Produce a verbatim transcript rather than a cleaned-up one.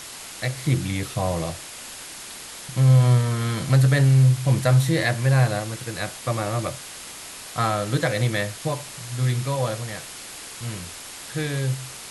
Active Recall เหรออืมมันจะเป็นผมจำชื่อแอปไม่ได้แล้วมันจะเป็นแอปประมาณว่าแบบอ่ารู้จักไอันนี้ไหมพวก Duolingo อะไรพวกเนี้ยอืมคือ